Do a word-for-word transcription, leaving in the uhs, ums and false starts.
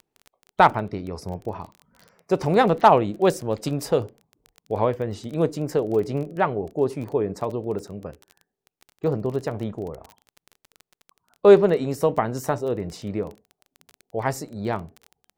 大盘跌有什么不好？这同样的道理，为什么精测我还会分析？因为精测我已经让我过去会员操作过的成本有很多都降低过了。二月份的营收百分之三十二点七六，我还是一样